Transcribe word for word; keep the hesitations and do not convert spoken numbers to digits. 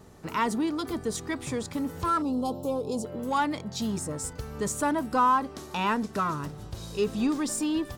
As we look at the scriptures confirming that there is one Jesus, the Son of God and God. If you receive,